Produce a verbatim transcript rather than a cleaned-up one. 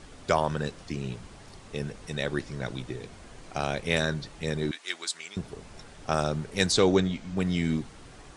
dominant theme in in everything that we did, uh, and and it, it was meaningful. Um, and so when you when you